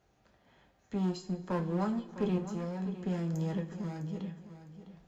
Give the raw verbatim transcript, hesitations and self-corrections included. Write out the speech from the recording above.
песню погони переделали пионеры в лагере.